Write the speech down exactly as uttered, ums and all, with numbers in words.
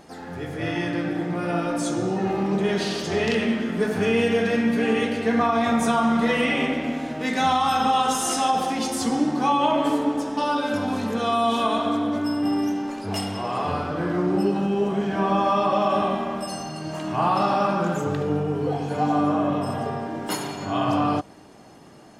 Wir werden immer zu dir stehen, wir werden den Weg gemeinsam gehen, egal was auf dich zukommt. Halleluja, Halleluja, Halleluja.